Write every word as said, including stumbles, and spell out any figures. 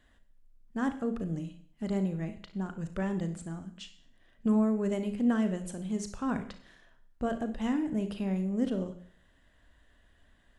Not openly, at any rate, not with Brandon's knowledge, nor with any connivance on his part, but apparently caring little